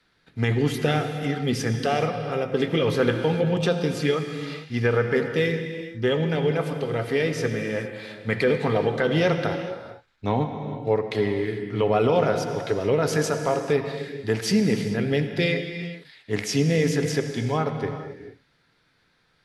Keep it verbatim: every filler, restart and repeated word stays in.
Me gusta irme y sentar a la película, o sea, le pongo mucha atención y de repente veo una buena fotografía y se me, me quedo con la boca abierta, ¿no? Porque lo valoras, porque valoras esa parte del cine. Finalmente, el cine es el séptimo arte.